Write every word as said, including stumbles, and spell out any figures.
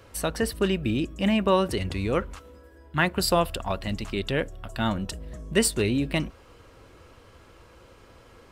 successfully be enabled into your Microsoft Authenticator account. This way you can